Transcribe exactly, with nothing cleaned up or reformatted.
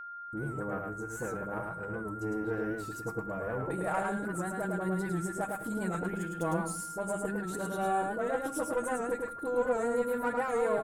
Nie, chyba ze serwera, mam nadzieję, że się spodobają. Ja ale prezentem będzie wizyta w kinie na Bridget Jones. Poza tym myślę, że no ja to są prezenty, które nie wymagają